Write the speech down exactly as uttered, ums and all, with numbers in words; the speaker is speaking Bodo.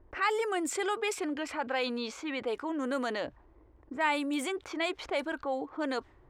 खालि मोनसेल' बेसेन गोसाद्रायनि सिबिथाइखौ नुनो मोनो, जाय मिजिं थिनाय फिथायफोरखौ होनो